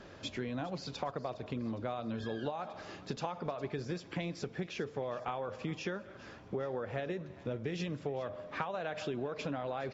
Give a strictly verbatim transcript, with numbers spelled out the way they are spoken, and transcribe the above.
And that was to talk about the kingdom of God. And there's a lot to talk about because this paints a picture for our future, where we're headed, the vision for how that actually works in our lives